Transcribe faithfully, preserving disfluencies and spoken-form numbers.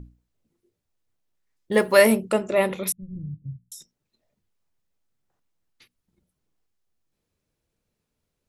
Lo puedes encontrar en restaurantes.